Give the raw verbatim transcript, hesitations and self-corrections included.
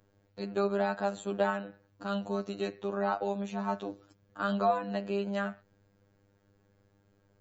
iddoo biraa kan Sudaan kan kooti jetturraa oomisha hatu aangawaan nageenyaa